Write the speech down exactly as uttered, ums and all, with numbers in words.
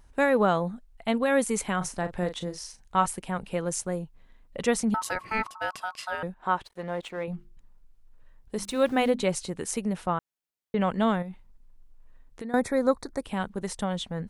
Very well. And where is this house that I purchase? Asked the Count carelessly, addressing himself half to the notary. The steward made a gesture that signified, "I do not know." The notary looked at the Count with astonishment.